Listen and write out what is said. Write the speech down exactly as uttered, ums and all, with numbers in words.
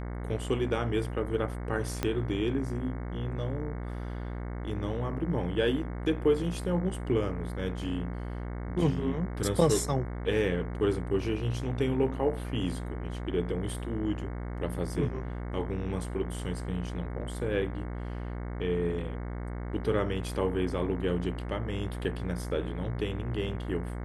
consolidar mesmo para virar parceiro deles e, e não e não abrir mão. E aí depois a gente tem alguns planos, né, de, de uhum, transform... expansão. É, por exemplo, hoje a gente não tem um local físico, a gente queria ter um estúdio para fazer uhum. algumas produções que a gente não consegue. É, futuramente talvez aluguel de equipamento, que aqui na cidade não tem ninguém que eu